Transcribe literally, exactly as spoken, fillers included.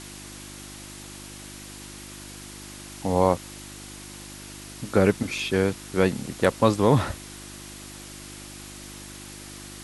Oha, garipmiş ya. Ben yapmazdım ama.